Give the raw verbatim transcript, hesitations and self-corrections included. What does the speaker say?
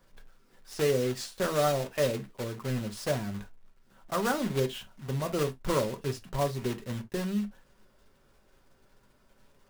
say a sterile egg or a grain of sand, around which the mother of pearl is deposited in thin,